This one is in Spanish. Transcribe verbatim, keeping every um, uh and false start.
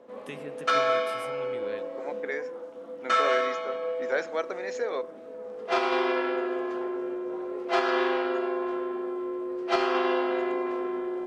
Hay gente con muchísimo nivel. ¿Cómo crees? Nunca lo había visto. ¿Y sabes jugar también ese o...?